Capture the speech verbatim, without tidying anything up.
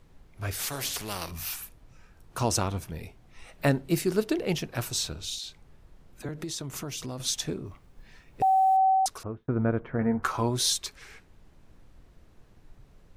My first love calls out of me. And if you lived in ancient Ephesus, there'd be some first loves too. It's close to the Mediterranean coast.